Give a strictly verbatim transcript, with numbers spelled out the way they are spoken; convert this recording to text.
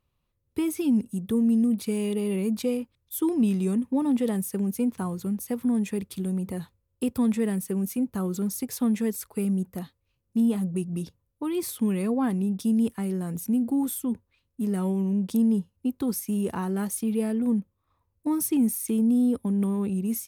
Basin Ìdominú jẹ́ẹ́rẹ́ rẹ̀ jẹ́ two million one hundred seventeen thousand seven hundred kilometre eight hundred seventeen thousand six hundred square metre ní agbègbè. Orísun rẹ̀ wà ní Guinea Islands ní gúúsù ìlà-oòrùn Guinea nítòsí ààlà Sierra Leone. Wọ́n sì ń ṣe ní ọ̀nà ìrísí